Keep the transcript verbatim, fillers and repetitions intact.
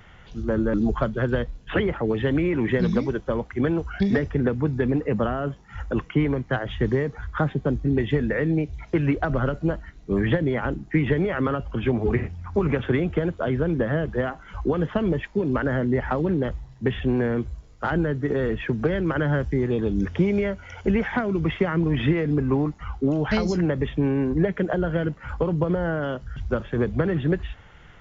المخابرات. هذا صحيح هو جميل وجانب لابد التوقي منه، لكن لابد من ابراز القيمه نتاع الشباب خاصه في المجال العلمي اللي ابهرتنا جميعا في جميع مناطق الجمهوريه، والقصرين كانت ايضا لها باع. وانا ثم شكون معناها اللي حاولنا باش عندنا شبان معناها في الكيمياء اللي يحاولوا باش يعملوا جيل من الاول، وحاولنا باش، لكن الله غالب ربما شباب ما نجمتش